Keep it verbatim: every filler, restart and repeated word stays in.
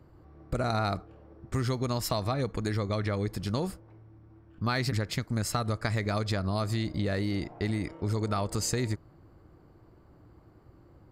pra, pro jogo não salvar e eu poder jogar o dia oito de novo. Mas já tinha começado a carregar o dia nove e aí ele, o jogo dá autosave.